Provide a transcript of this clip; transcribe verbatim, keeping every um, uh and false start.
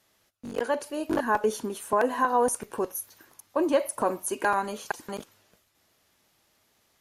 Ihretwegen habe ich mich voll herausgeputzt, und jetzt kommt sie gar nicht.